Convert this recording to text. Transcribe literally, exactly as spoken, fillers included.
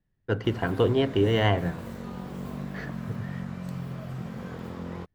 Rồi thi thoảng tôi nhét tí a i vào.